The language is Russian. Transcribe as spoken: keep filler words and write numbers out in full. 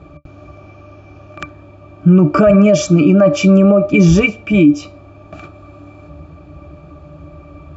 Ну, конечно, иначе не мог и жить пить.